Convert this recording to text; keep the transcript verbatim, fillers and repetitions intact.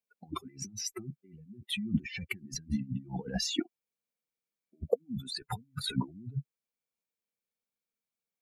entre les instincts et la nature de chacun des individus en relation. Au cours de ces premières secondes,